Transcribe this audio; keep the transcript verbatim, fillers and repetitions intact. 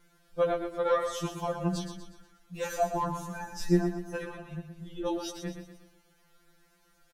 Para mejorar su formación, viaja por Francia, Alemania y Austria.